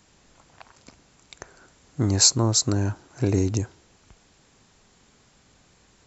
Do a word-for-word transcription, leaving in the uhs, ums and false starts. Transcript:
несносная леди